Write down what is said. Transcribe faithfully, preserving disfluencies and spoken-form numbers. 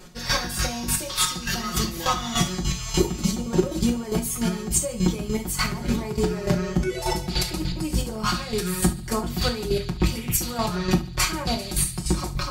You are listening to Game Attack Radio with your hosts Godfrey, Pete Rock, Paris.